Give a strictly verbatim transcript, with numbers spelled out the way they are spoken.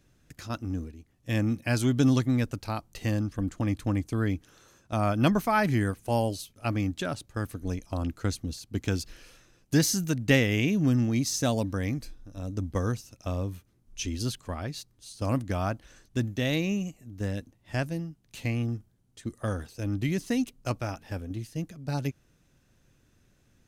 the continuity. And as we've been looking at the top ten from twenty twenty-three, uh, number five here falls, I mean, just perfectly on Christmas, because this is the day when we celebrate uh, the birth of Jesus Christ, Son of God, the day that heaven came to earth. And do you think about heaven? Do you think about it?